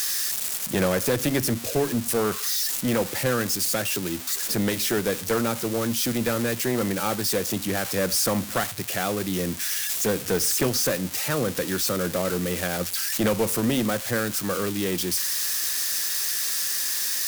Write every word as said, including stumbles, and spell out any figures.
You know, I, th- I think it's important for, you know, parents especially to make sure that they're not the ones shooting down that dream. I mean, obviously, I think you have to have some practicality and the, the skill set and talent that your son or daughter may have. You know, but for me, my parents from an early age is